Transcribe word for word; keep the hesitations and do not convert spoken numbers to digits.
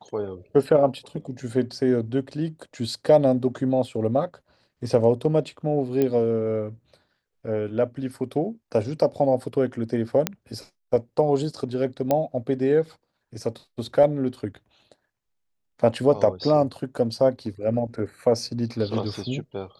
Incroyable. Tu peux faire un petit truc où tu fais, tu sais, euh, deux clics, tu scannes un document sur le Mac et ça va automatiquement ouvrir euh, euh, l'appli photo. Tu as juste à prendre en photo avec le téléphone et ça ça t'enregistre directement en P D F et ça te scanne le truc. Enfin, tu vois, Ah tu as ouais, plein c'est de trucs comme ça qui vraiment te facilitent la vie ça, de c'est fou. super.